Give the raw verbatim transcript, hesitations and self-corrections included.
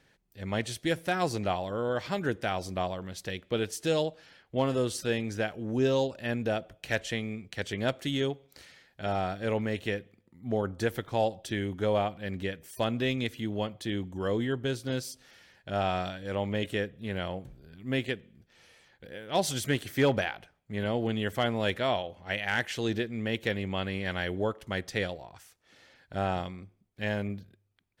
It might just be a one thousand dollars or a one hundred thousand dollars mistake, but it's still one of those things that will end up catching catching up to you. Uh, it'll make it more difficult to go out and get funding if you want to grow your business. Uh, it'll make it, you know, make it also just make you feel bad, you know, when you're finally like, oh, I actually didn't make any money and I worked my tail off. Um, and